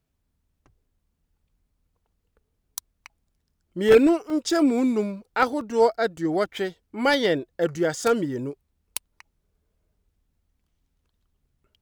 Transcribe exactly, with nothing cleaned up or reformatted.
Mienu nkyɛmu num ahodoɔ aduɔwɔtwe ma yɛn aduasa mmienu.